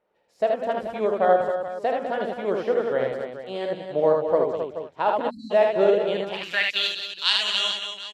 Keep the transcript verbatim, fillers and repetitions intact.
Seven times fewer carbs, seven times fewer sugar grams, and more protein. How can it be that good and taste that good? I don't know.